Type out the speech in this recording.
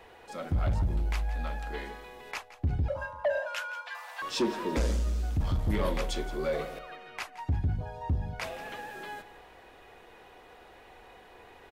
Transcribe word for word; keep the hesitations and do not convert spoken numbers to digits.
Started high school in ninth grade. Chick-fil-A. We all love Chick-fil-A.